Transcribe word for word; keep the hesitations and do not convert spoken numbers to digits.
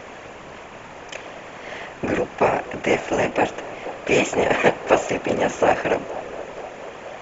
Группа Def Leppard, песня «Посыпь меня сахаром».